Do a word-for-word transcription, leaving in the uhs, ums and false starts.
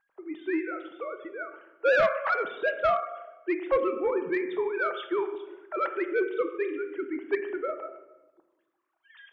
We see in our society now, they are kind of set up because of what is being taught in our schools, and I think there's some things that could be fixed about that.